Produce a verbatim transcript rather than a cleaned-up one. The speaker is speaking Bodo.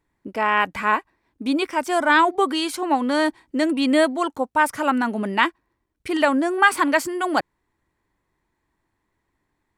गाधा! बिनि खाथियाव रावबो गैयै समावनो नों बिनो बलखौ पास खालामनांगौमोन ना! फिल्डआव नों मा सानगासिनो दंमोन?